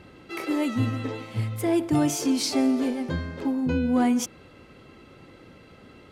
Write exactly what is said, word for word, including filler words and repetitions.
可以再多牺牲也不惋惜。